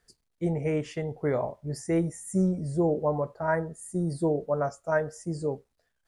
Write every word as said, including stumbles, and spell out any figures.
in Haitian Creole. You say ciseaux one more time, ciseaux, one last time, ciseaux.